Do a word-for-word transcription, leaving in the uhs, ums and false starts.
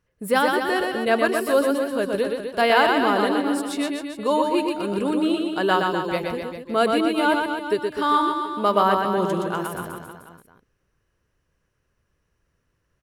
زیادٕ تر نٮ۪بر سوزنہٕ خٲطرٕ تیار مالن منٛز چھِ گوہٕک أنٛدروٗنی علاقو پٮ۪ٹھٕ معدنیات تہٕ خام مواد موٗجوٗد آسان۔